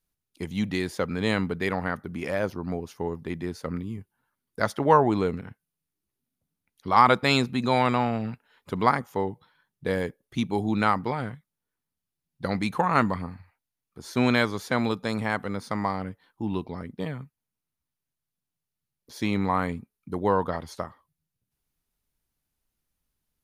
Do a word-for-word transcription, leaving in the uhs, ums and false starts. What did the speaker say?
if you did something to them, but they don't have to be as remorseful if they did something to you. That's the world we live in. A lot of things be going on to black folk that people who not black don't be crying behind. As soon as a similar thing happened to somebody who looked like them, seemed like the world got to stop.